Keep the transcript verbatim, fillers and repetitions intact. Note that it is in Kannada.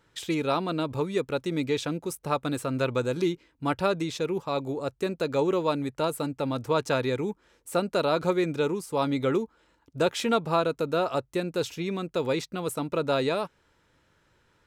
ಶ್ರೀರಾಮನ ಭವ್ಯ ಪ್ರತಿಮೆಗೆ ಶಂಕುಸ್ಥಾಪನೆ ಸಂದರ್ಭದಲ್ಲಿ ಮಠಾಧೀಶರು ಹಾಗೂ ಅತ್ಯಂತ ಗೌರವಾನ್ವಿತ ಸಂತ ಮಧ್ವಾಚಾರ್ಯರು, ಸಂತ ರಾಘವೇಂದ್ರರು ಸ್ವಾಮಿಗಳು, ದಕ್ಷಿಣ ಭಾರತದ ಅತ್ಯಂತ ಶ್ರೀಮಂತ ವೈಷ್ಣವ ಸಂಪ್ರದಾಯ